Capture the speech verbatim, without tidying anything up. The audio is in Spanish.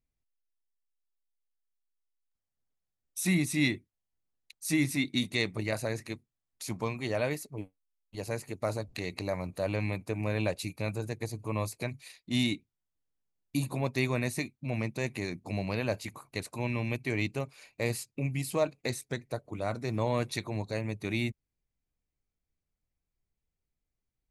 Sí, sí, sí, sí, y que pues ya sabes que, supongo que ya la ves, pues, ya sabes qué pasa, que, que lamentablemente muere la chica antes de que se conozcan, y, y como te digo, en ese momento de que como muere la chica, que es con un meteorito, es un visual espectacular de noche, como cae el meteorito